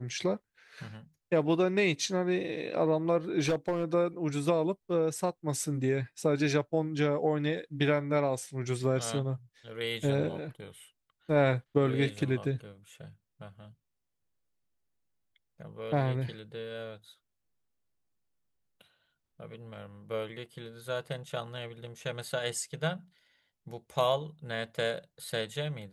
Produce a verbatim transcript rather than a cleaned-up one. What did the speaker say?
koymuşlar. Hı hı. Ya bu da ne için? Hani adamlar Japonya'dan ucuza alıp e, satmasın diye. Sadece Japonca oynayabilenler alsın ucuz Ha, versiyonu. region E, lock diyorsun. evet, bölge Region lock kilidi. gibi bir şey. Aha. Ya bölge Yani kilidi evet. Ya bilmiyorum. Bölge kilidi zaten hiç anlayabildiğim şey. Mesela eskiden bu PAL N T S C miydi?